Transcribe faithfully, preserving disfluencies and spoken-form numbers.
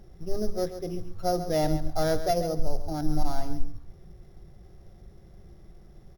University's programs are available online.